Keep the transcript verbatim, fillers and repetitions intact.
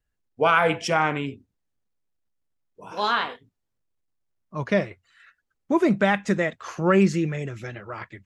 Why, Johnny? Why? Why? Okay. Moving back to that crazy main event at Rocket